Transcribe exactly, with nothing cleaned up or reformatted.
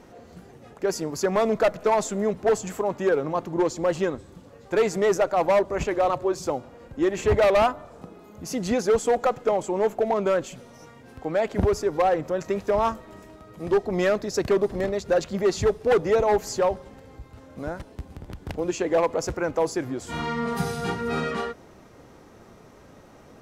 Porque assim, você manda um capitão assumir um posto de fronteira no Mato Grosso, imagina, três meses a cavalo para chegar na posição. E ele chega lá e se diz, eu sou o capitão, sou o novo comandante. Como é que você vai? Então ele tem que ter uma, um documento, isso aqui é o documento de identidade que investia o poder ao oficial, né, quando chegava para se apresentar ao serviço.